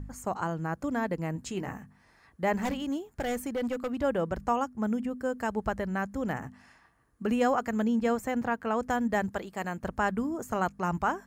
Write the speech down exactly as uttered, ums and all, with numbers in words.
soal Natuna dengan Cina. Dan hari ini Presiden Joko Widodo bertolak menuju ke Kabupaten Natuna. Beliau akan meninjau sentra kelautan dan perikanan terpadu Selat Lampa